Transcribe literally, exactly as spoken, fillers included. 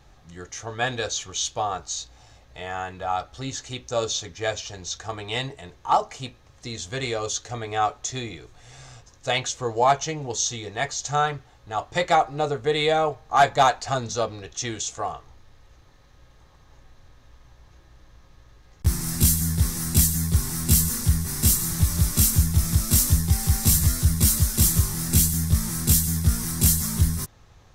your tremendous response. And uh, please keep those suggestions coming in, and I'll keep these videos coming out to you. Thanks for watching. We'll see you next time. Now pick out another video. I've got tons of them to choose from.